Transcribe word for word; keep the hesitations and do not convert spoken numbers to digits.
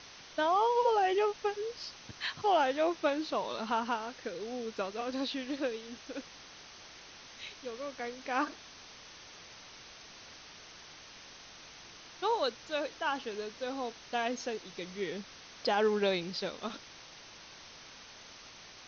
然后后来就分，后来就分手了，哈哈，可恶，早知道就去热音了，有够尴尬。然后我最大学的最后大概剩一个月加入热音社嘛。